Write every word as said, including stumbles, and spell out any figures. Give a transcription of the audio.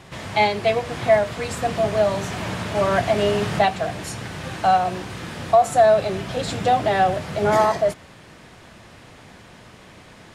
and they will prepare free simple wills for any veterans. Um, also, in case you don't know, in our office,